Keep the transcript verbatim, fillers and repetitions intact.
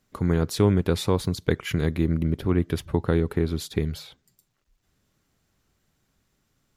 Kombination mit der Source Inspection ergeben die Methodik des Poka-Yoke-Systems.